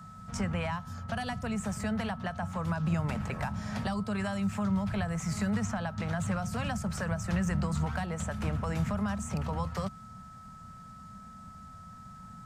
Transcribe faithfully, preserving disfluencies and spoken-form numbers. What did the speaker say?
H D A para la actualización de la plataforma biométrica. La autoridad informó que la decisión de sala plena se basó en las observaciones de dos vocales a tiempo de informar, cinco votos.